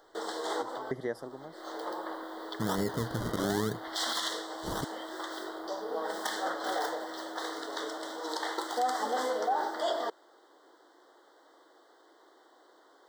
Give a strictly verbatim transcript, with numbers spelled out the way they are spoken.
¿Querías algo más? No, yo tengo que hacer.